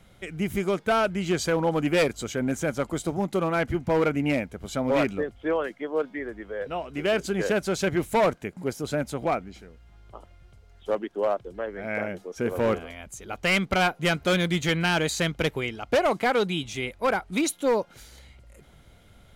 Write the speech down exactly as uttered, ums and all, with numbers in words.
Difficoltà dice sei un uomo diverso, cioè nel senso a questo punto non hai più paura di niente, possiamo oh, dirlo. Attenzione, che vuol dire diverso? No, diverso nel senso che sei più forte, in questo senso qua dicevo. Ah, sono abituato, ormai vent'anni. Eh, sei forte. Ragazzi, la tempra di Antonio Di Gennaro è sempre quella. Però caro Dice, ora visto